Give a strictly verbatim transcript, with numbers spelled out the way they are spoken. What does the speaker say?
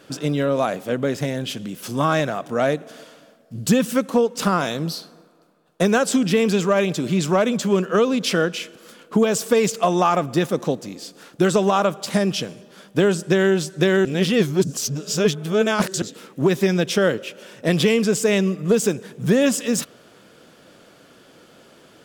in your life. Everybody's hands should be flying up, right? Difficult times, and that's who James is writing to. He's writing to an early church who has faced a lot of difficulties. There's a lot of tension. There's there's there's within the church. And James is saying, listen, this is